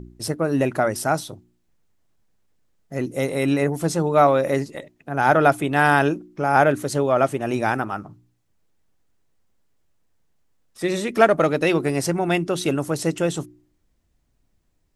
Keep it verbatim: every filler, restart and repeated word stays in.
Ese con el del cabezazo. Él, él, él, él fuese jugado, él- eh, claro, la final, claro, él fuese jugado la final y gana, mano. Sí, sí, sí, claro, pero que te digo que en ese momento, si él no fuese hecho eso,